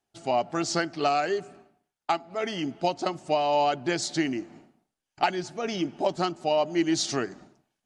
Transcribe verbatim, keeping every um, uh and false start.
for our present life and very important for our destiny. And it's very important for our ministry.